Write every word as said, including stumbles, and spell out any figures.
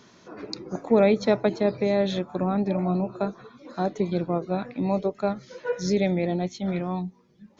Gukuraho icyapa cya Peyaje ku ruhande rumanuka ahategerwaga imodoka z'i Remera na Kimironko